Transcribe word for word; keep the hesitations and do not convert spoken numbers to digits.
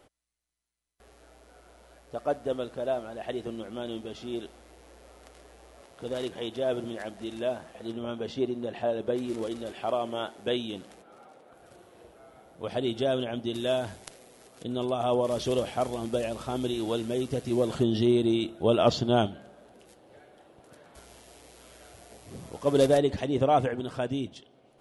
تقدم الكلام على حديث النعمان بن بشير، كذلك حديث جابر بن عبد الله حديث النعمان بن بشير إن الحلال بين وإن الحرام بين، وحديث جابر بن عبد الله إن الله ورسوله حرم بيع الخمر والميتة والخنزير والأصنام. وقبل ذلك حديث رافع بن خديج